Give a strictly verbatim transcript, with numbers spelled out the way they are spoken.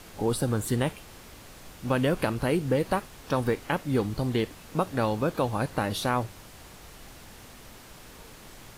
của Simon Sinek. Và nếu cảm thấy bế tắc trong việc áp dụng thông điệp bắt đầu với câu hỏi tại sao,